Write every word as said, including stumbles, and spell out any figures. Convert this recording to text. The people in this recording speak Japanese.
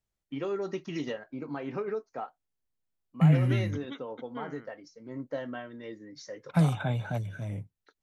いろいろできるじゃない、いろ、まあいろいろつか、マヨネーズとこう混ぜたりして、明太マヨネーズにしたりとか、はいはいはいはい。